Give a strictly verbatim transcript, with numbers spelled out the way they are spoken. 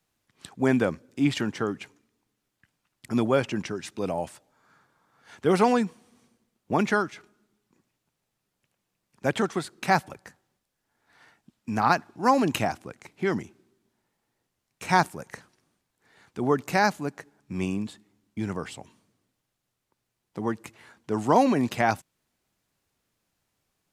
when the Eastern Church and the Western Church split off, there was only one church. That church was Catholic, not Roman Catholic. Hear me. Catholic. The word Catholic means universal. The word, the Roman Catholic